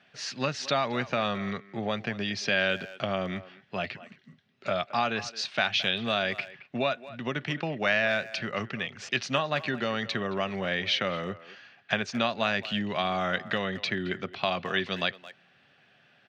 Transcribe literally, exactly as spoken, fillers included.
S- Let's start with um one thing that you said, um like uh, artists' fashion. Like, what what do people wear to openings? It's not like you're going to a runway show, and it's not like you are going to the pub or even like